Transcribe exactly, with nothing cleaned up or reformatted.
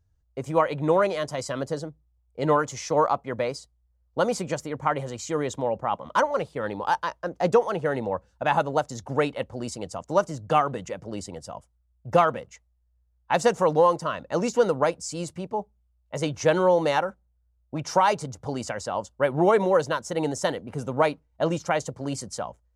if you are ignoring anti-Semitism in order to shore up your base, let me suggest that your party has a serious moral problem. I don't want to hear anymore. I, I, I don't want to hear anymore about how the left is great at policing itself. The left is garbage at policing itself. Garbage. I've said for a long time, at least when the right sees people as a general matter, we try to police ourselves, right? Roy Moore is not sitting in the Senate because the right at least tries to police itself.